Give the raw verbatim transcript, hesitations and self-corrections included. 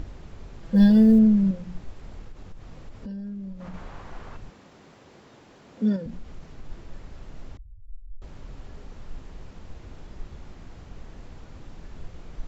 음. 음. 음.